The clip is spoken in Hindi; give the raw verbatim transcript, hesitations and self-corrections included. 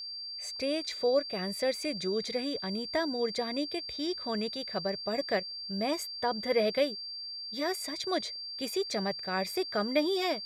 स्टेज फोर कैंसर से जूझ रही अनीता मूरजानी के ठीक होने की खबर पढ़कर मैं स्तब्ध रह गई। यह सचमुच किसी चमत्कार से कम नहीं है।